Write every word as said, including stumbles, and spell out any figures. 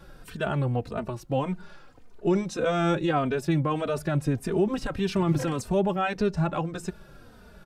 viele andere Mobs einfach spawnen. Und äh, ja, und deswegen bauen wir das Ganze jetzt hier oben. Ich habe hier schon mal ein bisschen was vorbereitet, hat auch ein bisschen